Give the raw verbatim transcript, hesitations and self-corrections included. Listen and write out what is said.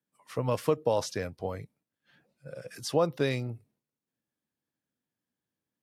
from a football standpoint, uh, it's one thing